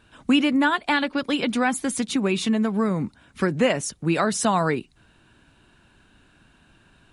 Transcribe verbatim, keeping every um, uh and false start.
We did not adequately address the situation in the room. For this, we are sorry.